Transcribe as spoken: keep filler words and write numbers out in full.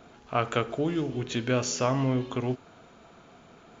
а какую у тебя самую крупную